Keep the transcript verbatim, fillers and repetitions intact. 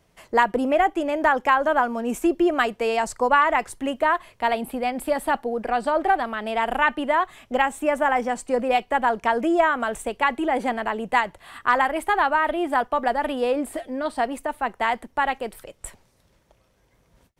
La primera tinent d'alcalde del municipi, Maite Escobar, explica que la incidència s'ha pogut resoldre de manera ràpida gràcies a la gestió directa d'alcaldia amb el SECAT i la Generalitat. A la resta de barris, el poble de Riells no s'ha vist afectat per aquest fet.